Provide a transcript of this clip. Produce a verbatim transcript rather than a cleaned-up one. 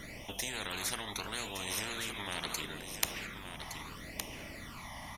realizar un torneo con Jody Martin.